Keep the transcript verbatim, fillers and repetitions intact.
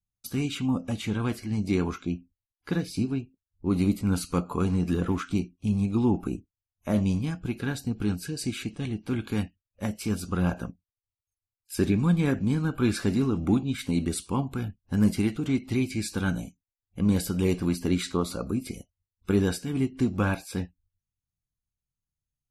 по-настоящему очаровательной девушкой, красивой, удивительно спокойной для Рушки и не глупой, а меня прекрасной принцессой считали только отец с братом. Церемония обмена происходила буднично и без помпы на территории третьей стороны. Место для этого исторического события предоставили тыбарцы.